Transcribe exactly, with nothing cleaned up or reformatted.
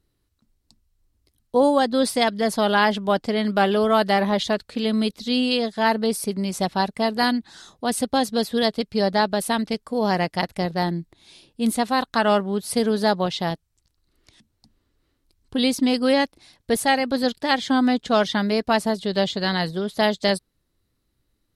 او و دوست عبدالصالحش با ترین بلو را در هشتاد کیلومتری غرب سیدنی سفر کردند و سپس به صورت پیاده به سمت کوه حرکت کردند. این سفر قرار بود سه روزه باشد. پلیس میگوید پسر بزرگتر شام چهارشنبه پس از جدا شدن از دوستش